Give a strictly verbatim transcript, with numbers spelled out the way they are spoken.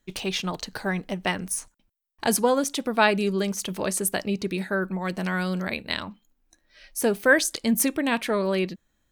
educational to current events, as well as to provide you links to voices that need to be heard more than our own right now. So first, in supernatural-related